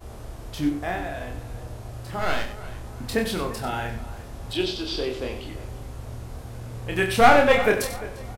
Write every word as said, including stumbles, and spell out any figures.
to add time, intentional time, just to say thank you. And to try to make the t-